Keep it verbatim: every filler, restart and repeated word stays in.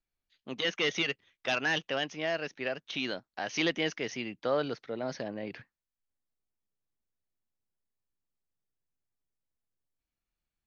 Y tienes que decir, carnal, te va a enseñar a respirar chido. Así le tienes que decir y todos los problemas se van a ir.